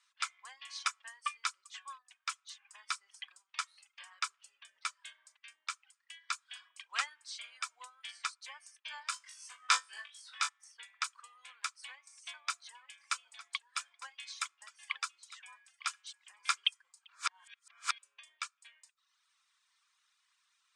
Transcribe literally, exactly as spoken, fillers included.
When she passes each one, she passes goes Dabuda. When she walks, just like some other sweet, so cool and sweet, so gently. When she passes each one, she passes goes.